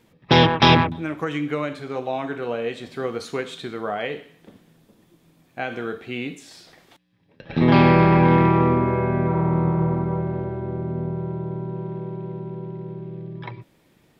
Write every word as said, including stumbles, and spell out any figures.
And then of course you can go into the longer delays. You throw the switch to the right, add the repeats.